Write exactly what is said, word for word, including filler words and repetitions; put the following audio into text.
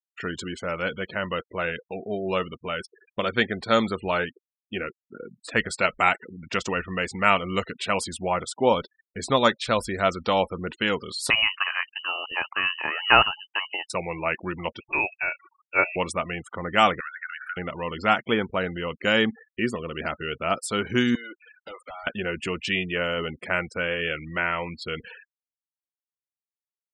true, to be fair. They, they can both play all, all over the place. But I think in terms of, like, you know, take a step back just away from Mason Mount and look at Chelsea's wider squad, it's not like Chelsea has a dearth of midfielders. Someone like Ruben Loftus-Cheek. What does that mean for Conor Gallagher? Is he going to be filling that role exactly and playing the odd game? He's not going to be happy with that. So who of that, you know, Jorginho and Kante and Mount and